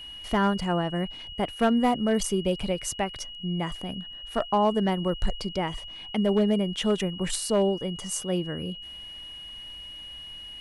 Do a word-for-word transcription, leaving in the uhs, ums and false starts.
found, however, that from that mercy they could expect nothing, for all the men were put to death, and the women and children were sold into slavery.